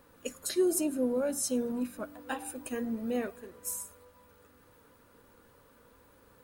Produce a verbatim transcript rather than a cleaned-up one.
Exclusive award ceremony for African Americans.